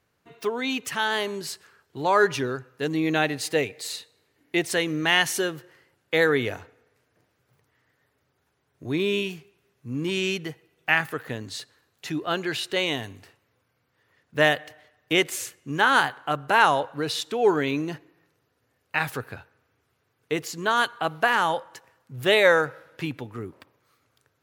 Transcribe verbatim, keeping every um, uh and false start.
three times larger than the United States. It's a massive area. We need Africans to understand that it's not about restoring Africa. It's not about their people group.